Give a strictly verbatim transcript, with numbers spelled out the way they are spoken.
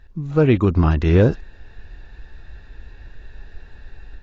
Very good, my dear.